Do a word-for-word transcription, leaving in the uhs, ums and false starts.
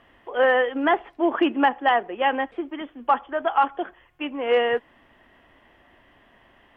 e, məhz bu xidmətlərdir. Yəni siz bilirsiniz, Bakıda da artıq bir e,